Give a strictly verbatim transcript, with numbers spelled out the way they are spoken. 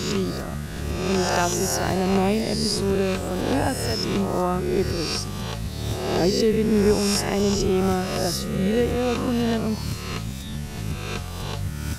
wieder. Und das ist eine neue Episode von Ö A Z im Ohr Ö-Grüßen. Heute widmen wir uns einem Thema, das viele ihrer Kundinnen und